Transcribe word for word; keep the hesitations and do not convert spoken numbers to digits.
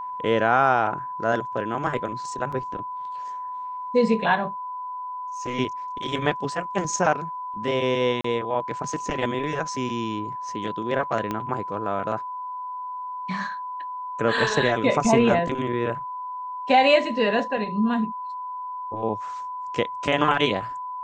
Era la de los Padrinos Mágicos, no sé si la has visto. Sí, sí, claro. Sí, y me puse a pensar de, wow, qué fácil sería mi vida si, si yo tuviera padrinos mágicos, la verdad. Creo que sería algo ¿Qué, qué fascinante harías? en mi vida. ¿Qué harías si tuvieras padrinos mágicos? Uf, ¿qué, qué no haría?